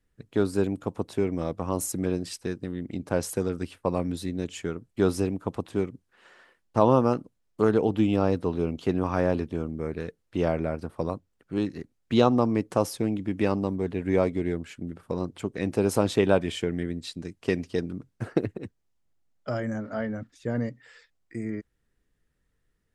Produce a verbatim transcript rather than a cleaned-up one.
Gözlerimi kapatıyorum abi. Hans Zimmer'in işte ne bileyim Interstellar'daki falan müziğini açıyorum. Gözlerimi kapatıyorum. Tamamen öyle o dünyaya dalıyorum. Kendimi hayal ediyorum böyle bir yerlerde falan. Ve bir yandan meditasyon gibi bir yandan böyle rüya görüyormuşum gibi falan. Çok enteresan şeyler yaşıyorum evin içinde kendi kendime. Aynen aynen. Yani e,